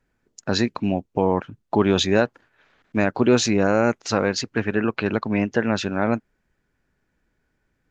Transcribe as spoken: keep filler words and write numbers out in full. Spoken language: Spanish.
así como por curiosidad. Me da curiosidad saber si prefieres lo que es la comida internacional